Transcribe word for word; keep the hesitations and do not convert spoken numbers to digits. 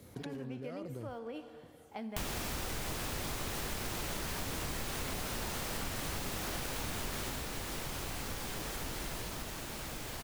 From the beginning slowly, and then...